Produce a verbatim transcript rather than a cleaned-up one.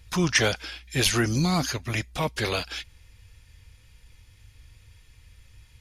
puja is remarkably popular.